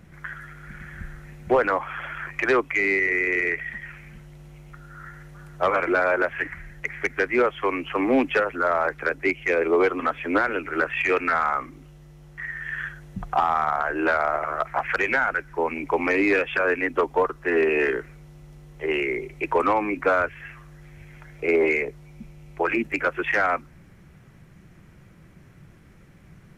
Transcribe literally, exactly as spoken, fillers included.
Bueno, creo que, a ver, la, las expectativas son, son muchas. La estrategia del gobierno nacional en relación a, a, la, a frenar con, con medidas ya de neto corte eh, económicas, eh, políticas, o sea,